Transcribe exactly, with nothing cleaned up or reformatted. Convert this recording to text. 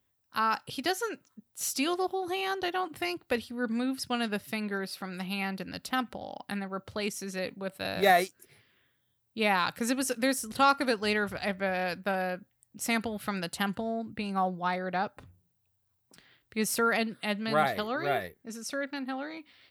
Uh, he doesn't steal the whole hand, I don't think, but he removes one of the fingers from the hand in the temple and then replaces it with a... Yeah. He... Yeah, because it was, there's talk of it later of, of uh, the sample from the temple being all wired up. Because Sir Ed- Edmund right, Hillary? Right. Is it Sir Edmund Hillary?